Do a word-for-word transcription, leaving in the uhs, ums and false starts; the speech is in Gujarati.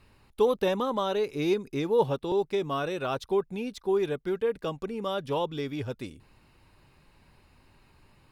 તો તેમાં મારે એઇમ એવો હતો કે મારે રાજકોટની જ કોઈ રેપ્યુટેડ કંપનીમાં જોબ લેવી હતી.